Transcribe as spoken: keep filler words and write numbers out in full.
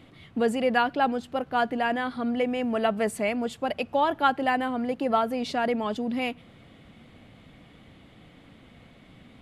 वज़ीर दाखिला मुझ पर कातिलाना हमले में मुलव्वस है। मुझ पर एक और कातिलाना हमले के वाज़ेह इशारे मौजूद हैं।